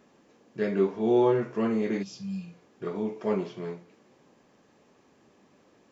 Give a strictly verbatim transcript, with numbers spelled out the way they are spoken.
then the whole prawn area is mine the whole pond is mine